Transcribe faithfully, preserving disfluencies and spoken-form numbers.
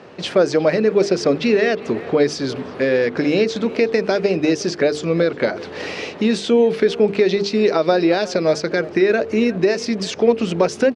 A gente fazer uma renegociação direto com esses é, clientes do que tentar vender esses créditos no mercado. Isso fez com que a gente avaliasse a nossa carteira e desse descontos bastante